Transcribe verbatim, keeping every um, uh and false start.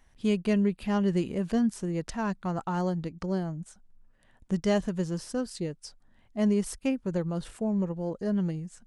He again recounted the events of the attack on the island at Glenn's, the death of his associates, and the escape of their most formidable enemies.